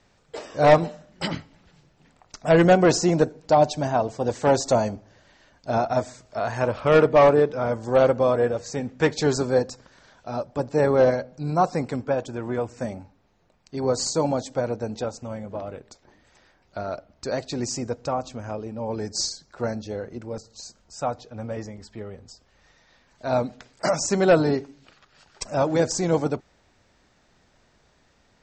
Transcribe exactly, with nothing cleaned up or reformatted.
Um, I remember seeing the Taj Mahal for the first time. Uh, I've I had heard about it, I've read about it, I've seen pictures of it, uh, but they were nothing compared to the real thing. It was so much better than just knowing about it. Uh, to actually see the Taj Mahal in all its grandeur, it was such an amazing experience. Um, similarly, uh, we have seen over the